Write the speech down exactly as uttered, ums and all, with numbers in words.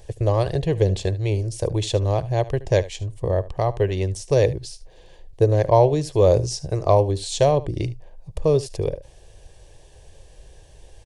If non-intervention means that we shall not have protection for our property in slaves, then I always was, and always shall be, opposed to it.